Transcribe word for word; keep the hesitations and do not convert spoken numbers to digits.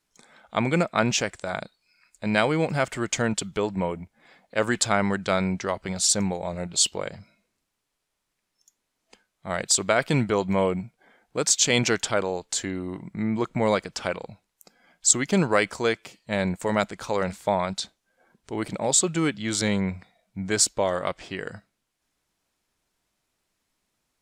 I'm going to uncheck that, and now we won't have to return to build mode every time we're done dropping a symbol on our display. Alright, so back in build mode, let's change our title to look more like a title. So we can right click and format the color and font, but we can also do it using this bar up here.